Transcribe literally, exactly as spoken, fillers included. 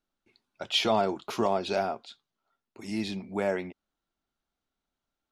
A child cries out, but he isn't wearing